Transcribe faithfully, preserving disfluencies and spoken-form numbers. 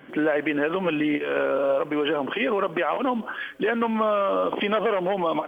اللاعبين هذوم اللي ربي وجههم خير وربي يعاونهم، لانهم في نظرهم هم